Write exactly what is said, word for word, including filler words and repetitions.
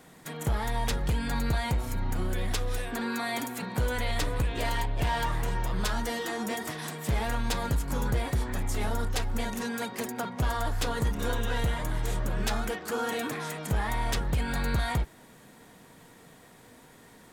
Твоя руки на моей фигуре, на моей фигуре. Я, я, помада любит феромоны в клубе. По телу так медленно, как попало, ходят губы. Мы много курим, твоя